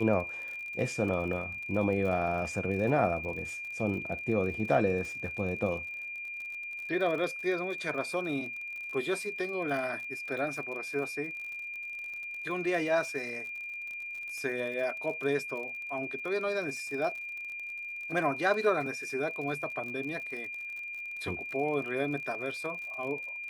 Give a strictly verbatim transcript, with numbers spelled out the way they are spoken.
no, eso no, no, no me iba a servir de nada, porque son activos digitales después de todo. Sí, la verdad es que tienes mucha razón y pues yo sí tengo la esperanza, por decirlo así, que un día ya se, se acople esto, aunque todavía no hay la necesidad. Bueno, ya ha habido la necesidad como esta pandemia que se ocupó en realidad el metaverso.